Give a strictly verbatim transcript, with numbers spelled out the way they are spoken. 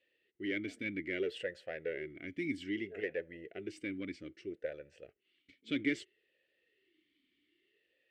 We understand the Gallup Strengths Finder, and I think it's really great that we understand what is our true talents lah. So I guess